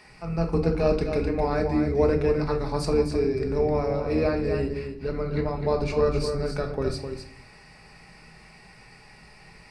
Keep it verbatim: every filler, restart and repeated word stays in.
انكم ترجعوا تتكلموا عادي ولا كأن حاجة حصلت، اللي هو ايه يعني لما نغيب عن بعض شوية بس نرجع كويس.